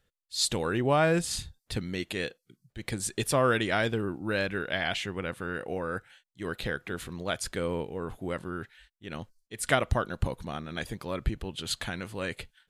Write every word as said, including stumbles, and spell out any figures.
story-wise to make it, because it's already either Red or Ash or whatever, or your character from Let's Go or whoever, you know, it's got a partner Pokemon, and I think a lot of people just kind of like